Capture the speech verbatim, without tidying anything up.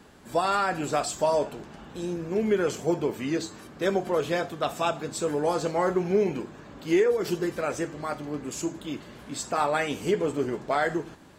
vários asfaltos em inúmeras rodovias. Temos o projeto da fábrica de celulose, a maior do mundo, que eu ajudei a trazer para o Mato Grosso do Sul, que está lá em Ribas do Rio Pardo.